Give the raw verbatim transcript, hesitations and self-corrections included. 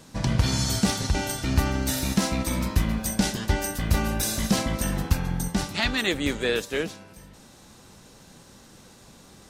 How many of you visitors